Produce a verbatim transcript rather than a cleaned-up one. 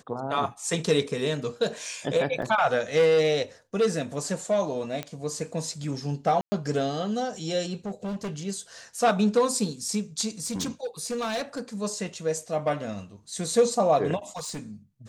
Tá, Claro. sem querer querendo. É, cara, é, por exemplo, você falou, né, que você conseguiu juntar uma grana e aí por conta disso, sabe? Então, assim, se, ti- se, Hum, tipo, se na época que você estivesse trabalhando, se o seu salário não certo. fosse